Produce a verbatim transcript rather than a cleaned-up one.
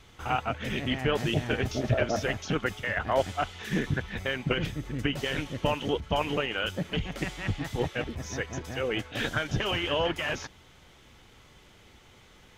Uh, he felt the urge to have sex with a cow and began fondle, fondling it before having sex until he, until he orgasmed.